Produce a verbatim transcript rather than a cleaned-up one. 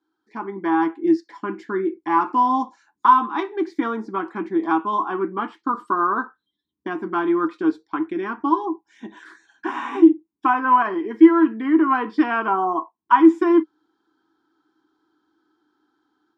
coming back is Country Apple. Um, I have mixed feelings about Country Apple. I would much prefer Bath and Body Works does Pumpkin Apple. By the way, if you are new to my channel, I say